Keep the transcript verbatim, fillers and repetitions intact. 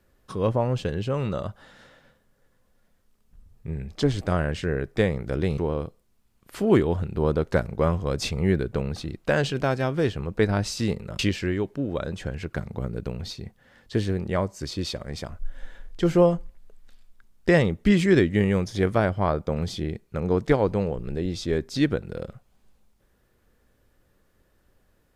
何方神圣呢？嗯，这是当然是电影的另一说，富有很多的感官和情欲的东西，但是大家为什么被它吸引呢？其实又不完全是感官的东西，这是你要仔细想一想。就说电影必须得运用这些外化的东西，能够调动我们的一些基本的